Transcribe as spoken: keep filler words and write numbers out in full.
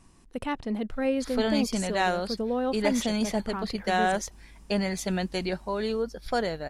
fueron incinerados y las cenizas depositadas en el cementerio Hollywood Forever.